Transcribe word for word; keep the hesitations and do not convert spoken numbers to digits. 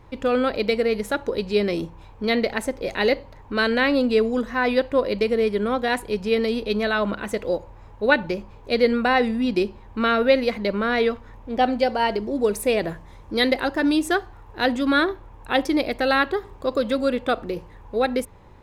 tolno e degré sappo e jeenayi ñande aset e alet ma nangue ngue wul ha yetto e degré nogas e jeenayi e ñalawma aset o wadde eɗen mbawi wiide ma wel yahde maayo ngam jaɓade ɓuuɓol seeɗa ñande alkamisa aljuma altine e talata koko jogori toɓɗe wadde